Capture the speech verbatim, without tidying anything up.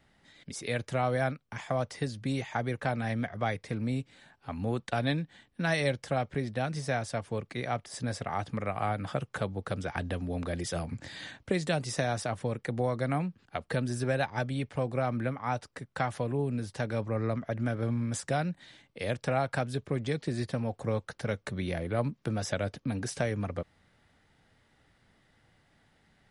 ምስ ኤርትራውያን ኣሕዋት ህዝቢ ሓቢርካ ናይ ምዕባይ ትልሚ ኣብ ምውጣንን ናይ ኤርትራ ፕሬዚዳንት ኢሳያስ አፈወርቂ ኣብቲ ስነ ስርዓት ምረቓ ንኽርከቡ ከም ዝዓደምዎም ገሊፆም ፕሬዚዳንት ኢሳያስ አፈወርቂ ብወገኖም ኣብ ከምዚ ዝበለ ዓብዪ ፕሮግራም ልምዓት ክካፈሉ ንዝተገብረሎም ዕድመ ብምስጋን ኤርትራ ካብዚ ፕሮጀክት እዚ ተመክሮ ክትረክብ እያ ኢሎም ብመሰረት መንግስታዊ መርበብ